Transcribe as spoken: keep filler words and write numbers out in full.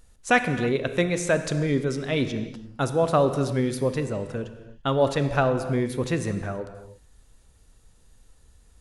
Secondly, a thing is said to move as an agent, as what alters moves what is altered, and what impels moves what is impelled.